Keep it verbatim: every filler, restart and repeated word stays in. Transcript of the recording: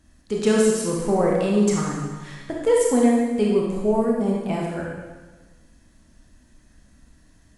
The Josephs were poor at any time, but this winter they were poorer than ever.